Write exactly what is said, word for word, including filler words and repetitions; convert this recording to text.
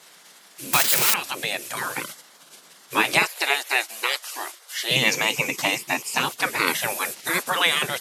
But you might also be a dormant. My guest today says not true. She is making the case that self-compassion, when properly understood,